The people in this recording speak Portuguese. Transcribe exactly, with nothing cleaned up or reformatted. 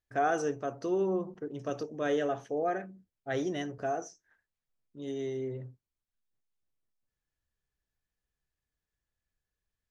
casa, empatou, empatou com o Bahia lá fora, aí, né, no caso. E